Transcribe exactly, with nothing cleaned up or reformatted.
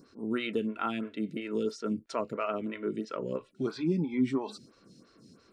read an IMDb list and talk about how many movies I love. Was he in Usual